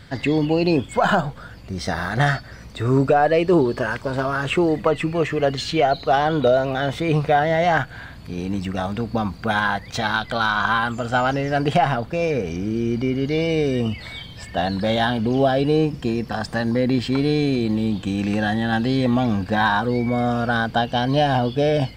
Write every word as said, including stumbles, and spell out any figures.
Jumbo ini, wow, di sana juga ada itu traktor sawah super jumbo sudah disiapkan dengan singkanya ya. Ini juga untuk membajak lahan bersama ini nanti ya. Oke, diding standby yang dua ini kita standby di sini. Ini gilirannya nanti menggaru meratakannya. Oke.